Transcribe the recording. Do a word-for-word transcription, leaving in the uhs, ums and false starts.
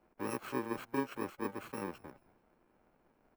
This is a speechless with astonishment.